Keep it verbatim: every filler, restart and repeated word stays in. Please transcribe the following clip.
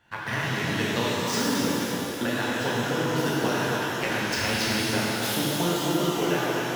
อาการอย่างนี้เป็นต้นซึ่งหลายๆคนก็รู้สึกว่าการใช้ชีวิตแบบซูเปอร์ซูเปอร์โปรดักต์